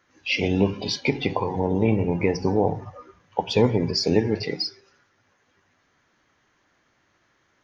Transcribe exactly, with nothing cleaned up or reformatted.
She looked skeptical while leaning against the wall, observing the celebrities.